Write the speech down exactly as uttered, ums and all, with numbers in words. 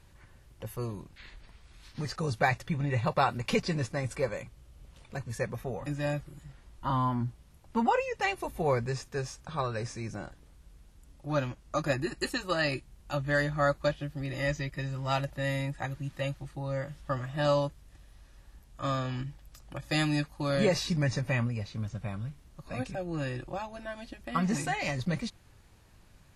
the food. Which goes back to people need to help out in the kitchen this Thanksgiving, like we said before. Exactly. Um, but what are you thankful for this this holiday season? What? Am, okay, this this is like a very hard question for me to answer because there's a lot of things I could be thankful for. For my health, um, my family, of course. Yes, she mentioned family. Yes, she mentioned family. Of course I would. Why wouldn't I mention family? I'm just saying, just making sure.